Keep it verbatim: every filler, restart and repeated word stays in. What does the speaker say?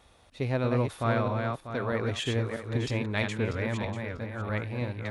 She had a little file off that rightly should have contained nitrate of ammo in her right hand.